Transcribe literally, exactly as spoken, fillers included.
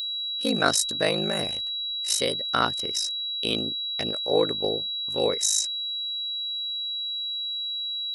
"He must have been mad," said Artis in an audible voice.